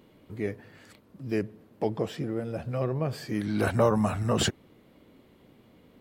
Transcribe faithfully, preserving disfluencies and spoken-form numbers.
que de poco sirven las normas si las normas no se